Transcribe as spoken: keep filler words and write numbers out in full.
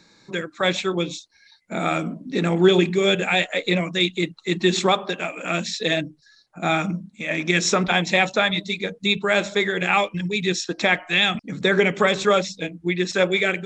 Their pressure was, um, you know, really good. I, you know, they it, it disrupted us. And um, yeah, I guess sometimes halftime you take a deep breath, figure it out, and then we just attack them. If they're going to pressure us, and we just said we got to